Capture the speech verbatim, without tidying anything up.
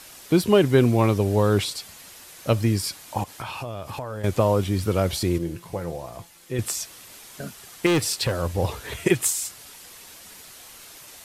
This might have been one of the worst of these uh, horror anthologies that I've seen in quite a while. It's, yeah. it's terrible. It's,